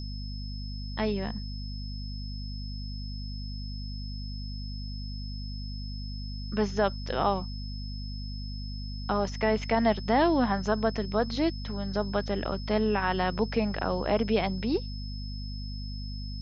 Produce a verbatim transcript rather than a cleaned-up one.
أيوه. بالضبط آه. اه سكاي سكانر ده، وهنظبط البادجت ونظبط الاوتيل على بوكينج او اير بي ان بي.